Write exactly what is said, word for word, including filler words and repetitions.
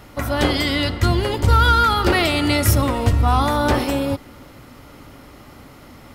तुमको मैंने सौंपा है।